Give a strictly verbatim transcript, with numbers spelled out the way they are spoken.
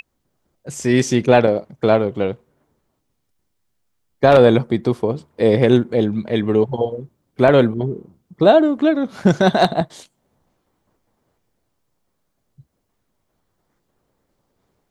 Sí, sí, claro, claro, claro. Claro, de los pitufos. Es el, el, el brujo. Claro, el brujo. Claro, claro.